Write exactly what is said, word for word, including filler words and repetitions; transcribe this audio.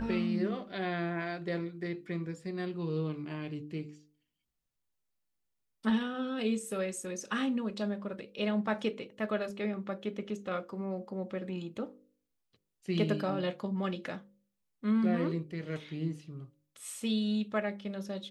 pedido ah, de, al- de prendas en algodón, a Aritex. Ah, eso, eso, eso. Ay, no, ya me acordé. Era un paquete. ¿Te acuerdas que había un paquete que estaba como, como perdidito? Que tocaba Sí, hablar con Mónica. la del Ujú. Inter rapidísimo. Sí, para que nos ayude.